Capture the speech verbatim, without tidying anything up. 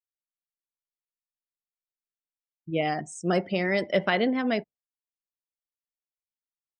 Yes, my parent if I didn't have my